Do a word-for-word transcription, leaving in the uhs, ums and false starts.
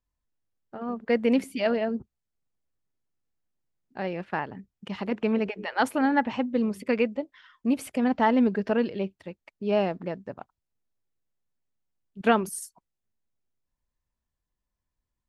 اه بجد نفسي قوي قوي. ايوه فعلا دي حاجات جميله جدا، اصلا انا بحب الموسيقى جدا، ونفسي كمان اتعلم الجيتار الالكتريك، يا بجد بقى. درامز.